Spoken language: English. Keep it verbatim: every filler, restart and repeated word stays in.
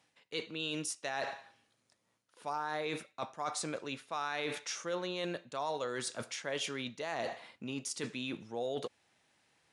It means that five, approximately five trillion dollars of Treasury debt needs to be rolled